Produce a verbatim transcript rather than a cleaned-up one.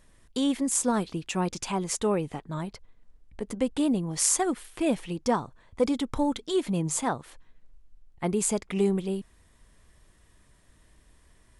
even slightly tried to tell a story that night, but the beginning was so fearfully dull that it appalled even himself, and he said gloomily,